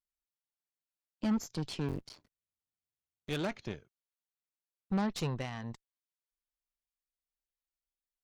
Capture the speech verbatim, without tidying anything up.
Institute. Elective. Marching band.